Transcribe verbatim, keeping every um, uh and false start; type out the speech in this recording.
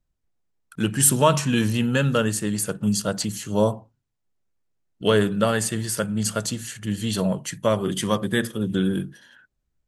Le plus souvent, tu le vis même dans les services administratifs, tu vois. Ouais, dans les services administratifs, tu le vis, genre, tu parles, tu vas peut-être de